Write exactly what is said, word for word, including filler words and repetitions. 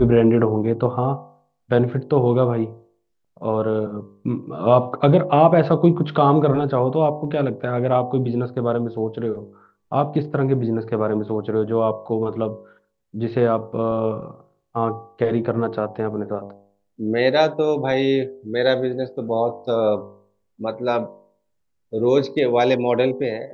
Branded होंगे तो हाँ, बेनिफिट तो होगा भाई। और अम, आप अगर आप ऐसा कोई कुछ काम करना चाहो तो आपको क्या लगता है, अगर आप कोई बिजनेस के बारे में सोच रहे हो, आप किस तरह के बिजनेस के बारे में सोच रहे हो जो आपको मतलब जिसे आप अ, हाँ कैरी करना चाहते हैं अपने साथ। मेरा तो भाई, मेरा बिजनेस तो बहुत अ, मतलब रोज के वाले मॉडल पे है।